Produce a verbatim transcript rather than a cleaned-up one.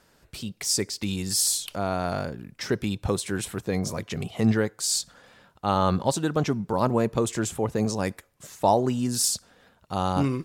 peak sixties uh, trippy posters for things like Jimi Hendrix. Um, also did a bunch of Broadway posters for things like Follies. Uh, mm.